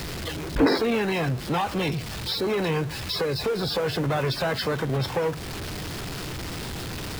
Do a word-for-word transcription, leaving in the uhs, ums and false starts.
C N N, not me, C N N says his assertion about his tax record was, quote,